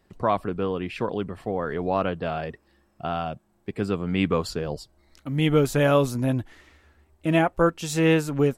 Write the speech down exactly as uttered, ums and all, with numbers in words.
profitability shortly before Iwata died uh, because of Amiibo sales. Amiibo sales, and then in-app purchases with